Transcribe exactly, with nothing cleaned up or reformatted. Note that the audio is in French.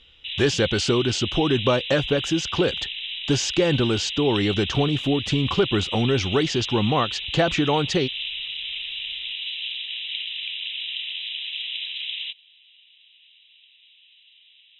This episode is supported by F X's Clipped, the scandalous story of the twenty fourteen Clippers owner's racist remarks captured on tape.